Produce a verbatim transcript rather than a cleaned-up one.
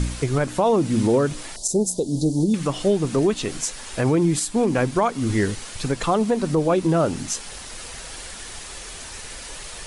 who had followed you, Lord, since that you did leave the hold of the witches, and when you swooned I brought you here, to the convent of the White Nuns.